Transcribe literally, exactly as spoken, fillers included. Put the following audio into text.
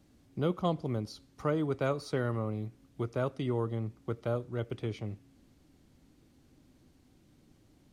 No compliments, pray without ceremony, without the organ, without repetition.